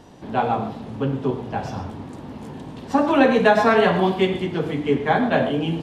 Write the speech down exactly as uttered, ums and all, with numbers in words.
dalam bentuk dasar. Satu lagi dasar yang mungkin kita fikirkan dan ingin